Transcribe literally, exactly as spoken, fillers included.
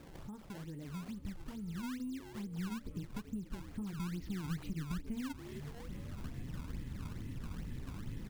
Entre de la visite du famille, adulte et sept mille pour cent adolescents vêtus de bouteilles.